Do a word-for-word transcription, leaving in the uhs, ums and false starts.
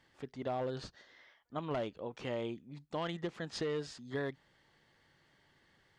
fifty dollars. And I'm like, okay, the only difference is you're